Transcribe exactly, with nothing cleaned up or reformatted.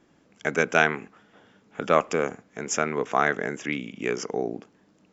At that time her daughter and son were five and three years old